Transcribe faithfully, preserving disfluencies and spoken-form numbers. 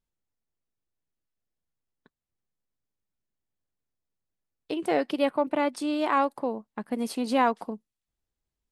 Então, eu queria comprar de álcool, a canetinha de álcool.